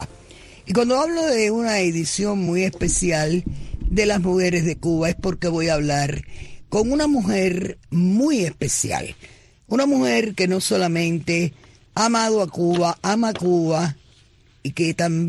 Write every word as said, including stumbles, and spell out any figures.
Y cuando hablo de una edición muy especial de las mujeres de Cuba es porque voy a hablar con una mujer muy especial. Una mujer que no solamente ha amado a Cuba, ama a Cuba y que también